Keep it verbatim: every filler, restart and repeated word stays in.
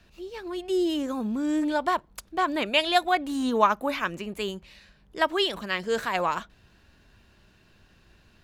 นี่ยังไม่ดีของมึงแล้วแบบแบบไหนแม่งเรียกว่าดีวะกูถามจริงๆแล้วผู้หญิงคนนั้นคือใครวะ